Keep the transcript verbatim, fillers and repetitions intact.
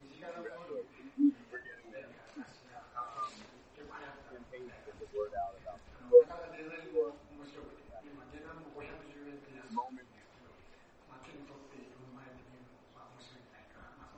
moment